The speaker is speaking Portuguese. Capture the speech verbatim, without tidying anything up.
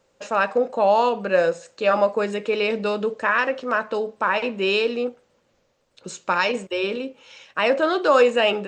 falar com cobras, que é uma coisa que ele herdou do cara que matou o pai dele, os pais dele. Aí eu tô no dois ainda.